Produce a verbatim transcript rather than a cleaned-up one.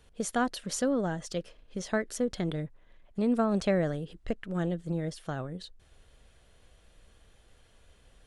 His thoughts were so elastic, his heart so tender, and involuntarily he picked one of the nearest flowers.